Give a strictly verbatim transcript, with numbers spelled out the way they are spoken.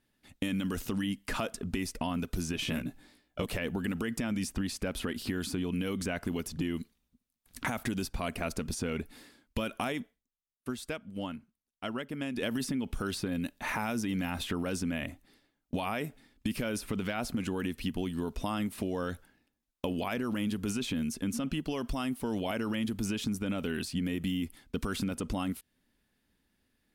And number three, cut based on the position. Okay, we're going to break down these three steps right here so you'll know exactly what to do after this podcast episode. But I, for step one, I recommend every single person has a master resume. Why? Because for the vast majority of people, you're applying for a wider range of positions. And some people are applying for a wider range of positions than others. You may be the person that's applying